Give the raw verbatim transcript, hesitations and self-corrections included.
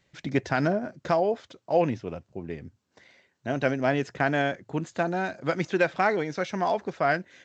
vernünftige Tanne kauft, auch nicht so das Problem. Ne, und damit meine ich jetzt keine Kunsttanne. Was mich zu der Frage bringt, ist euch schon mal aufgefallen,